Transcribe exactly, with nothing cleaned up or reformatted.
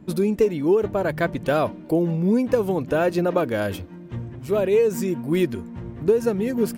do interior para a capital com muita vontade na bagagem. Juarez e Guido, dois amigos